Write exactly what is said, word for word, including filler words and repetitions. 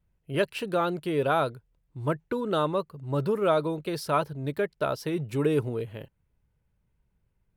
यक्षगान के राग मट्टू नामक मधुर रागों के साथ निकटता से जुड़े हुए हैं।